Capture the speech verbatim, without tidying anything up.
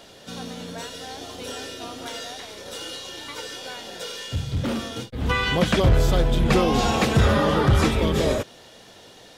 Much love to Sype G Billy.